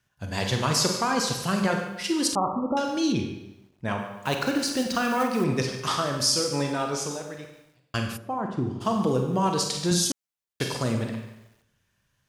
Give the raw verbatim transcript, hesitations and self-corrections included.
Imagine my surprise to find out she was talking about me. Now, I could have spent time arguing that I'm certainly not a celebrity. I'm far too humble and modest to deserve to claim an